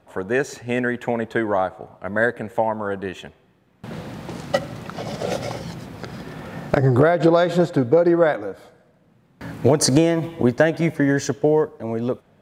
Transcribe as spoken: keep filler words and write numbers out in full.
for this Henry twenty-two rifle, American Farmer Edition. And congratulations to Buddy Ratliff. Once again, we thank you for your support, and we look